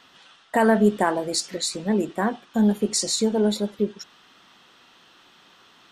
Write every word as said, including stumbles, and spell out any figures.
Cal evitar la discrecionalitat en la fixació de les retribucions.